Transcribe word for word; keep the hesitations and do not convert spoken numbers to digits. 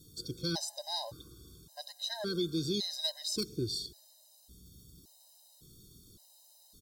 to cast them out, and to cure every disease and every sickness.